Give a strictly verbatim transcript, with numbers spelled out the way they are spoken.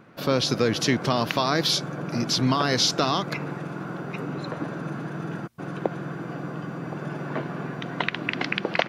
First of those two par fives, it's Maya Stark.